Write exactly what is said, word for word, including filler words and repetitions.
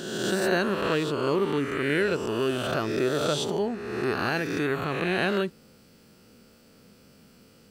And plays notably premiered at the Williamstown Theatre Festival, the Atlantic Theatre Company, and